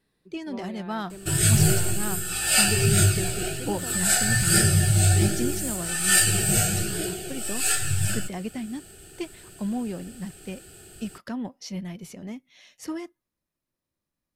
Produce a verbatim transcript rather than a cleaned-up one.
っていうのであれば、もしかしたら今月の予定を減らしてみても、いちにちの終わりにそれぞれの時間をたっぷりと作ってあげたいなって思うようになっていくかもしれないですよね。そうやって